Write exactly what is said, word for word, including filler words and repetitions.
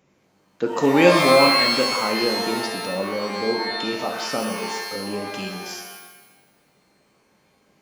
The Korean won ended higher against the dollar, though it gave up some of its earlier gains.